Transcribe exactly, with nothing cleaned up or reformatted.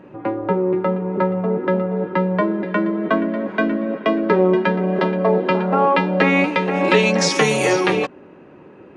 Feelings for you.